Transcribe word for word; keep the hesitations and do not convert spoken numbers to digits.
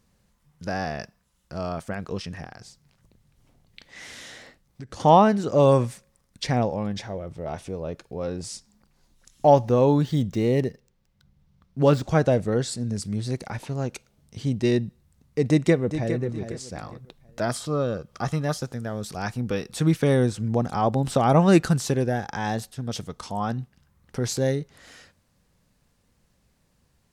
that uh, Frank Ocean has. The cons of Channel Orange, however, I feel like was, although he did, was quite diverse in his music, I feel like he did, it did get repetitive with his sound. That's the, I think that's the thing that was lacking, but to be fair, it's one album, so I don't really consider that as too much of a con, per se.